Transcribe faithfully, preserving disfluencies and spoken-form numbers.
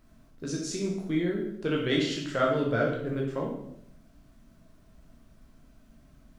Does it seem queer that a vase should travel about in the trunk?